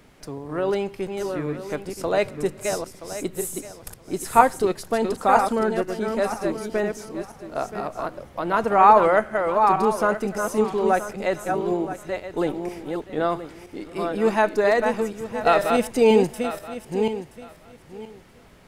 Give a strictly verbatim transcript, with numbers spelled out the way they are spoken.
to relink it, you have to select it. It's, it's hard to explain to customer that he has to spend uh, uh, another hour to do something simple like add a new link. You know, you have to add uh, fifteen